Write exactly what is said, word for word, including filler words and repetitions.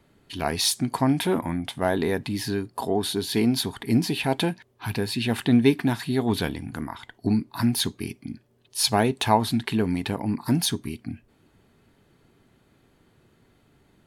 leisten konnte, und weil er diese große Sehnsucht in sich hatte, hat er sich auf den Weg nach Jerusalem gemacht, um anzubeten. zweitausend Kilometer, um anzubeten.